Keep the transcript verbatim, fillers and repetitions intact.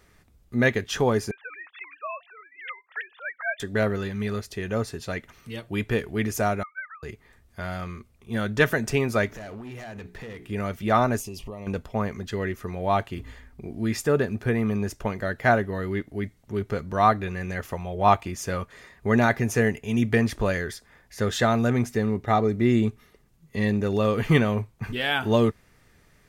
make a choice. Patrick Beverley and Milos Teodosic. Like yep. we pick, we decided on Beverley. Um, you know, different teams like that, we had to pick. You know, if Giannis is running the point majority for Milwaukee, we still didn't put him in this point guard category. We we we put Brogdon in there for Milwaukee, so we're not considering any bench players. So Sean Livingston would probably be in the low, you know, yeah, low